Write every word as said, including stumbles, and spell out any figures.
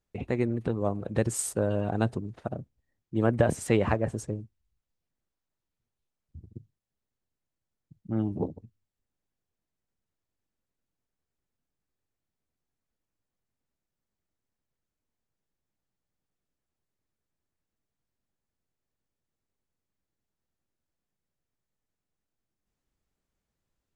بيحتاج ان انت تبقى دارس اناتومي، ف دي مادة اساسية، حاجة اساسية. مم.